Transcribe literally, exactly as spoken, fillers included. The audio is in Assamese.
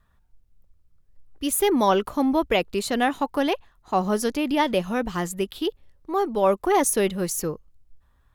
পিছে মলখম্ব প্ৰেক্টিশ্যনাৰসকলে সহজতে দিয়া দেহৰ ভাঁজ দেখি মই বৰকৈ আচৰিত হৈছোঁ!